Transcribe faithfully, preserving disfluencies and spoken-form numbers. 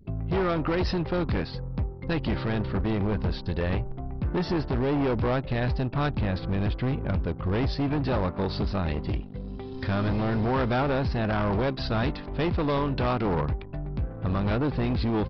here on Grace in Focus. Thank you, friend, for being with us today. This is the radio broadcast and podcast ministry of the Grace Evangelical Society. Come and learn more about us at our website, faith alone dot org. Among other things, you will